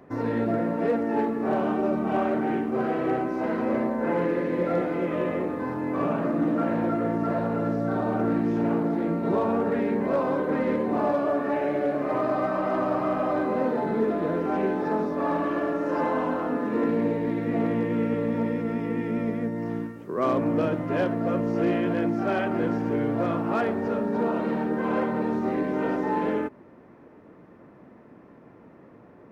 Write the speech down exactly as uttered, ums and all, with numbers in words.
From the depth of sin and sadness to the heights of joy and gladness, Jesus